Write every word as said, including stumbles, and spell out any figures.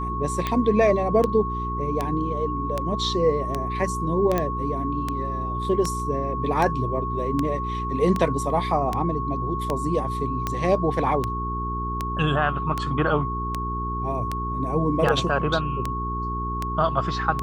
يعني. بس الحمد لله يعني انا برضو يعني الماتش حاسس ان هو يعني خلص بالعدل برضو، لان الانتر بصراحه عملت مجهود فظيع في الذهاب وفي العوده. لعبت ماتش كبير قوي اه انا اول مره يعني اشوف تقريبا اه ما فيش حد